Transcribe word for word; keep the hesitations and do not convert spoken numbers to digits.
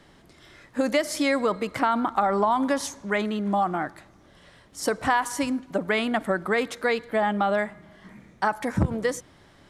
who this year will become our longest reigning monarch, surpassing the reign of her great-great-grandmother, after whom this